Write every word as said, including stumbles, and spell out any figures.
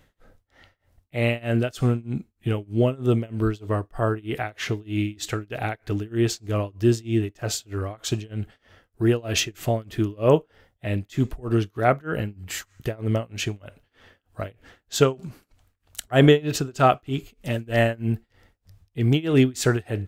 And that's when, you know, one of the members of our party actually started to act delirious and got all dizzy. They tested her oxygen, realized she had fallen too low, and two porters grabbed her and down the mountain she went, right? So I made it to the top peak, and then immediately we started heading